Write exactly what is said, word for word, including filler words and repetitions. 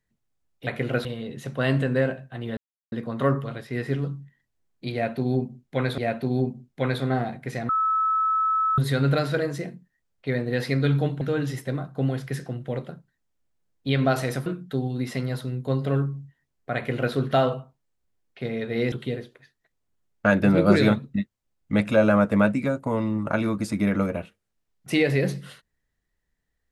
la que el resumen eh, se pueda entender a nivel de control, por así decirlo, y ya tú pones, ya tú pones una que se llama función de transferencia, que vendría siendo el cómputo del sistema, cómo es que se comporta, y en base a eso tú diseñas un control para que el resultado que de eso quieres, pues. Ah, Es entiendo, muy curioso. básicamente mezcla la matemática con algo que se quiere lograr. Sí, así es.